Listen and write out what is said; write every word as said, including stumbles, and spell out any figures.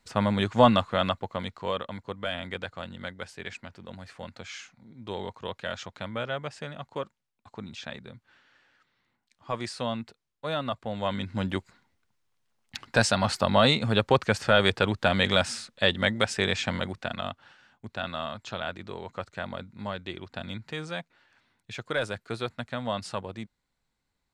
Szóval mondjuk vannak olyan napok, amikor, amikor beengedek annyi megbeszélést, mert tudom, hogy fontos dolgokról kell sok emberrel beszélni, akkor, akkor nincs rá időm. Ha viszont olyan napon van, mint mondjuk teszem azt a mai, hogy a podcast felvétel után még lesz egy megbeszélésem, meg utána, utána családi dolgokat kell majd, majd délután intézzek, és akkor ezek között nekem van szabad idő.